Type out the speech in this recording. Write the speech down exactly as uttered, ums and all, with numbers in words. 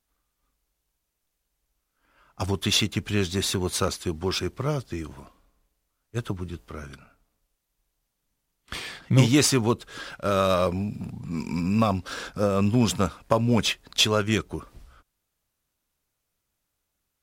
А вот ищите прежде всего Царствие Божие и правды Его, это будет правильно. Ну, и если вот э, нам э, нужно помочь человеку